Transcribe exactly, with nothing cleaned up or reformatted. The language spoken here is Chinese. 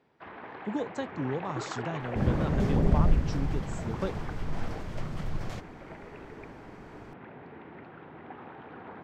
不过在古罗马时代呢，人们还没有发明出一个词汇。